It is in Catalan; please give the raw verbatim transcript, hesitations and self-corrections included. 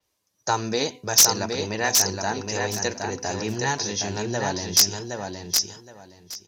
També va ser la primera cantant que va interpretar l'himne regional de València.